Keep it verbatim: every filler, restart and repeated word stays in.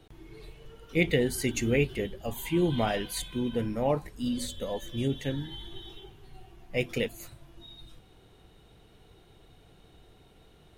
It is situated a few miles to the north-east of Newton Aycliffe.